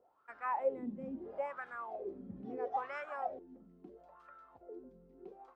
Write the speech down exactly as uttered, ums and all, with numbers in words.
Acá en el de Esteban, en el colegio.